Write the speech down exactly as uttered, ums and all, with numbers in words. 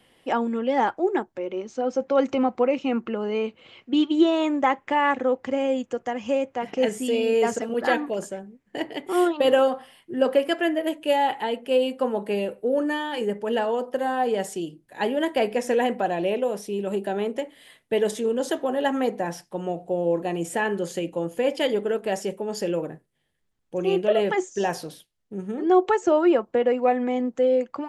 Y a uno le da una pereza, o sea, todo el tema, por ejemplo, de vivienda, carro, crédito, tarjeta, que sí, Sí, la son muchas aseguranza. cosas. Ay, no. Pero lo que hay que aprender es que ha- hay que ir como que una y después la otra y así. Hay unas que hay que hacerlas en paralelo, sí, lógicamente, pero si uno se pone las metas como co- organizándose y con fecha, yo creo que así es como se logra, Sí, pero poniéndole pues, plazos. Ujú. no, pues obvio, pero igualmente, como